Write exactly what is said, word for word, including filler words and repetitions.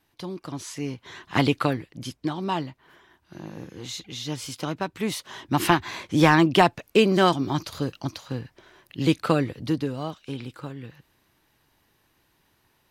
Quand c'est à l'école dite normale, euh, j'insisterai pas plus. Mais enfin, il y a un gap énorme entre, entre l'école de dehors et l'école